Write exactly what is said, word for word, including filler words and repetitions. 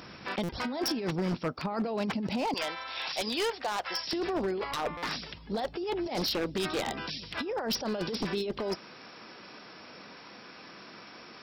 and plenty of room for cargo and companions, and you've got the Subaru Outback. Let the adventure begin. Here are some of this vehicle's